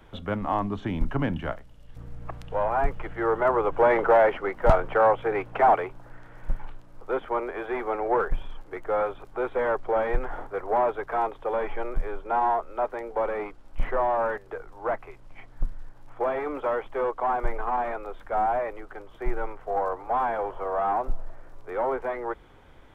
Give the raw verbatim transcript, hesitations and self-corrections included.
has been on the scene. Come in, Jack. Well, Hank, if you remember the plane crash we caught in Charles City County, this one is even worse because this airplane that was a Constellation is now nothing but a charred wreckage. Flames are still climbing high in the sky, and you can see them for miles around. The only thing